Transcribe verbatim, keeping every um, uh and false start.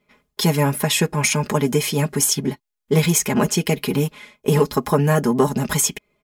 qui avait un fâcheux penchant pour les défis impossibles, les risques à moitié calculés et autres promenades au bord d'un précipice.